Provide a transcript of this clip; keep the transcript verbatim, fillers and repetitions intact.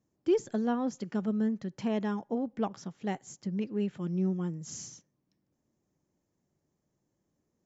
This allows the government to tear down old blocks of flats to make way for new ones